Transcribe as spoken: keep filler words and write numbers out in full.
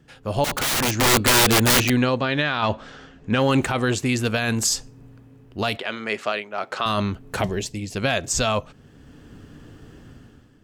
The whole card is real good, and as you know by now, no one covers these events like M M A Fighting dot com covers these events. So